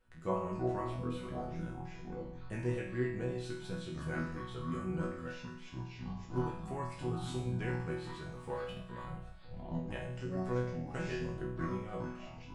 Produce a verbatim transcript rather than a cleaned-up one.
gone on prosperously on them, and they had reared many successive families of young nutcrackers, who went forth to assume their places in the forest of life, and took a parental credit on their bringing up.